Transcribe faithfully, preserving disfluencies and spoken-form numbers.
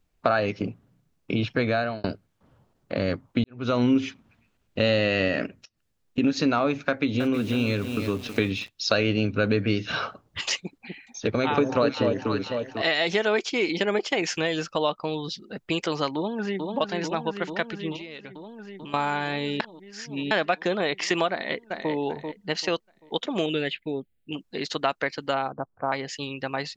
praia aqui. Eles pegaram, é, pediram pros alunos é, ir no sinal e ficar pedindo dinheiro pros outros pra eles saírem pra beber e tal. Não sei como é que foi trote aí. É, é, geralmente, geralmente é isso, né? Eles colocam os. pintam os alunos e botam eles na rua pra ficar pedindo dinheiro. Mas. Cara, é bacana, é que você mora. É, tipo, deve ser outro mundo, né? Tipo, estudar perto da, da praia, assim, ainda mais